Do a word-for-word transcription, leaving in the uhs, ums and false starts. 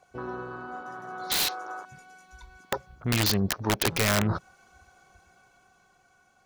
Using wood again.